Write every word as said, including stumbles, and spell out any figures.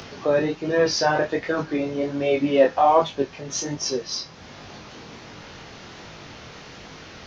The particular scientific opinion may be at odds with consensus.